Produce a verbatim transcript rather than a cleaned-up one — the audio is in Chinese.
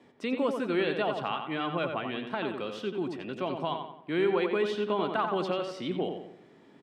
经过四个月的调查，运安会还原太鲁阁事故前的状况。由于违规施工的大货车熄火，